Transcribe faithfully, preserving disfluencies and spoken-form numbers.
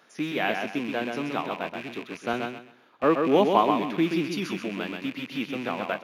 C S 订单增长了百分之九十三，而国防与推进技术部门 D P T 增长了百分